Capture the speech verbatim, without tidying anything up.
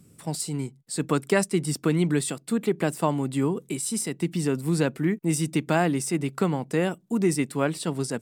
Francini. Ce podcast est disponible sur toutes les plateformes audio et si cet épisode vous a plu, n'hésitez pas à laisser des commentaires ou des étoiles sur vos applications.